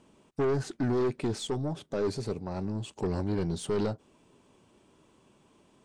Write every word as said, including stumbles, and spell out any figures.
Pues lo de que somos países hermanos, Colombia y Venezuela,